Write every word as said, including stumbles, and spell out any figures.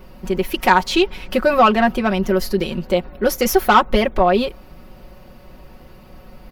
ed efficaci che coinvolgano attivamente lo studente. Lo stesso fa per poi